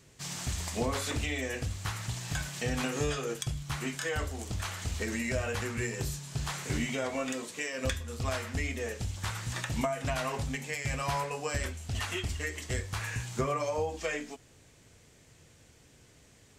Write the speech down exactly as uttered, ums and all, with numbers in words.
Once again, in the hood, be careful if you gotta do this. If you got one of those can openers like me that might not open the can all the way, go to Old Paper.